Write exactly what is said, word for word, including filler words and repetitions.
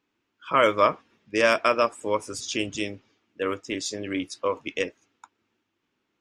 However, there are other forces changing the rotation rate of the Earth.